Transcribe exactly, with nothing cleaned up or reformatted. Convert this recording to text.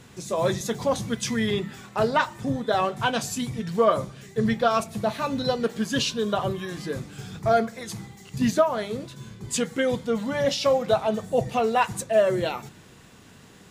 exercise. It's a cross between a lat pull down and a seated row in regards to the handle and the positioning that I'm using. Um, it's designed to build the rear shoulder and upper lat area.